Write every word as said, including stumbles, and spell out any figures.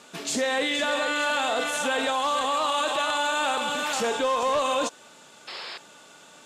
کی رود ز یادم چه دوش